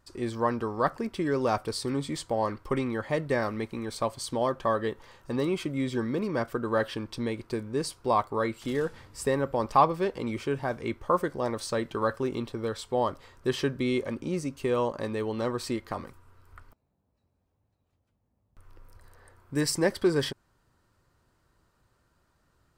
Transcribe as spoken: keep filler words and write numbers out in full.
is run directly to your left as soon as you spawn, putting your head down, making yourself a smaller target, and then you should use your mini-map for direction to make it to this block right here, stand up on top of it, and you should have a perfect line of sight directly into their spawn. This should be an easy kill and they will never see it coming. This next position